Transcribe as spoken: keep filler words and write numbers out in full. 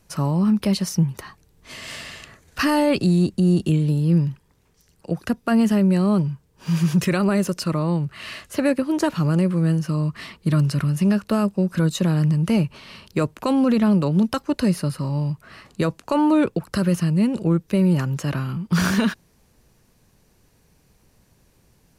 함께 하셨습니다. 팔이이일 님, 옥탑방에 살면 드라마에서처럼 새벽에 혼자 밤하늘 보면서 이런저런 생각도 하고 그럴 줄 알았는데 옆 건물이랑 너무 딱 붙어 있어서 옆 건물 옥탑에 사는 올빼미 남자랑